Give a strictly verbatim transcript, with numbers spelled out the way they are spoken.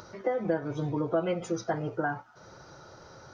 de desenvolupament sostenible.